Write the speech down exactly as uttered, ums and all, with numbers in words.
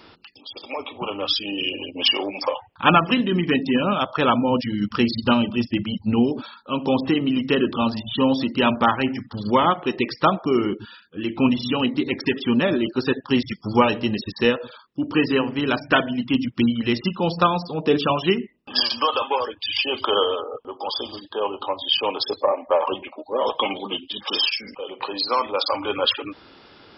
C'est moi qui vous remercie, M. Oumfa. En avril deux mille vingt et un, après la mort du président Idriss Déby Itno, un conseil militaire de transition s'était emparé du pouvoir, prétextant que les conditions étaient exceptionnelles et que cette prise du pouvoir était nécessaire pour préserver la stabilité du pays. Les circonstances ont-elles changé? Je dois d'abord rectifier que le conseil militaire de transition ne s'est pas emparé du pouvoir. Comme vous le dites, je suis le président de l'Assemblée nationale.